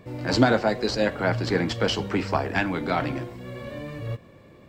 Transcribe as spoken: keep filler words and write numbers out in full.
As a matter of fact, this aircraft is getting special pre-flight, and we're guarding it.